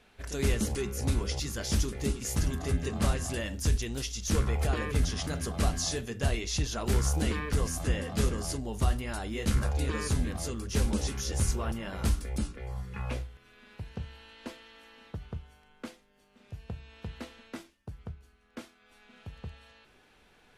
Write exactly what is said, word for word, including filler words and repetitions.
To jest być z miłości zaszczuty i strutym tym bajzlem codzienności człowiek, ale większość na co patrzy wydaje się żałosne i proste do rozumowania, jednak nie rozumiem co ludziom oczy przesłania.